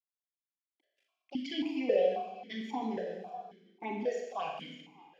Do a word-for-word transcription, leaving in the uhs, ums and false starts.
He took Urim and Thummim from this pocket